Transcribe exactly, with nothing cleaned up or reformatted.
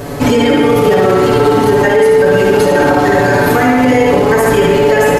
Tiene unos diagnósticos totales supervisos en la parte de la caja fuerte, con unas piedritas